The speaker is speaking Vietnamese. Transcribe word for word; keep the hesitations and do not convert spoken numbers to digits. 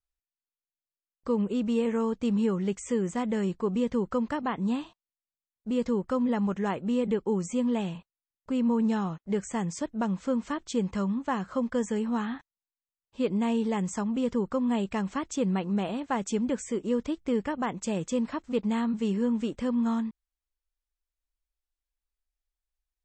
Cùng Ibiero tìm hiểu lịch sử ra đời của bia thủ công các bạn nhé. Bia thủ công là một loại bia được ủ riêng lẻ, quy mô nhỏ, được sản xuất bằng phương pháp truyền thống và không cơ giới hóa. Hiện nay làn sóng bia thủ công ngày càng phát triển mạnh mẽ và chiếm được sự yêu thích từ các bạn trẻ trên khắp Việt Nam vì hương vị thơm ngon.